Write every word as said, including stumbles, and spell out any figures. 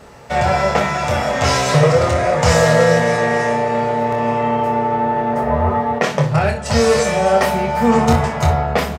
Hancur hatiku